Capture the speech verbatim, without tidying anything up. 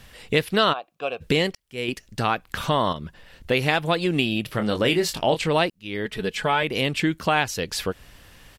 If not, go to bent gate dot com. They have what you need, from the latest ultralight gear to the tried and true classics for